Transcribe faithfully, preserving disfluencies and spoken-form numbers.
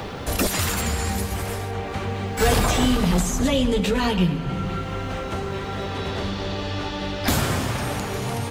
Red team has slain the dragon.